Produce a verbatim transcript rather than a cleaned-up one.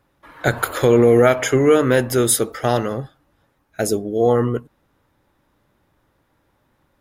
A coloratura mezzo-soprano has a warm